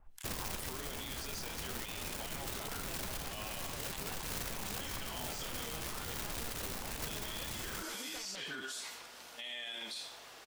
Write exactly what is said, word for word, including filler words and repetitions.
through and use this as your main vinyl cutter. Uh, you can also go through and use your movie stickers and